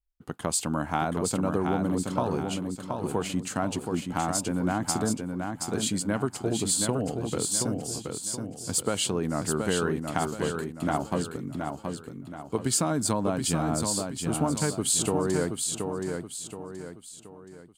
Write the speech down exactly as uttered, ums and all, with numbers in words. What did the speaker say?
a customer had with another woman in college before she tragically passed in an accident that she's never told a soul about since, especially not her very Catholic now husband. But besides all that jazz, there's one type of story I